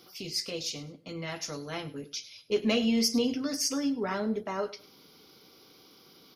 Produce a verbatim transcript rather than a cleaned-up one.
obfuscation in natural language, it may use needlessly roundabout